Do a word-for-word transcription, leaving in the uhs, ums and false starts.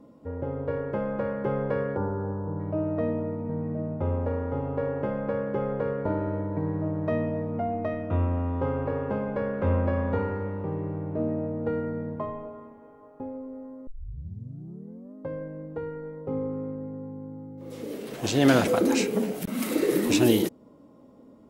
Enséñame las patas. Esa niña.